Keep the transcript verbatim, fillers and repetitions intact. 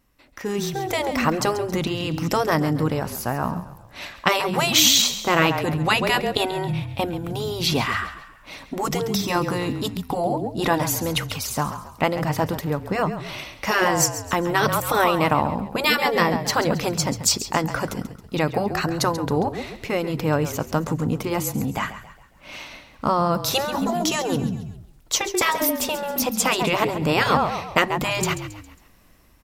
그 힘든 감정들이 묻어나는 노래였어요. I wish that I could wake up in amnesia. 모든 기억을 잊고 일어났으면 좋겠어 라는 가사도 들렸고요. Cause I'm not fine at all. 왜냐하면 난 전혀 괜찮지 않거든 이라고 감정도 표현이 되어 있었던 부분이 들렸습니다. 어, 김홍규님 출장 스팀 세차 일을 하는데요. 남들 자,